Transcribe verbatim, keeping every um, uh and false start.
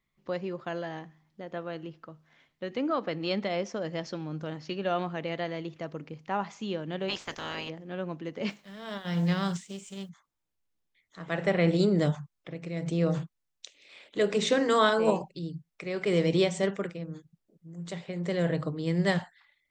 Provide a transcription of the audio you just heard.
Puedes dibujar la, la tapa del disco. Lo tengo pendiente a eso desde hace un montón, así que lo vamos a agregar a la lista porque está vacío, no lo hice todavía, no lo completé. Ay, no, sí, sí. Aparte, re lindo, re creativo. Lo que yo no hago, Sí. y creo que debería hacer porque m- mucha gente lo recomienda,